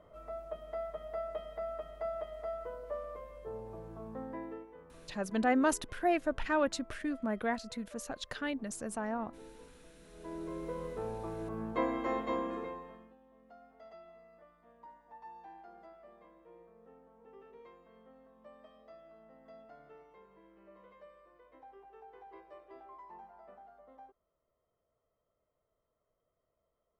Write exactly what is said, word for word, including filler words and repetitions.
Husband, I must pray for power to prove my gratitude for such kindness as I ought.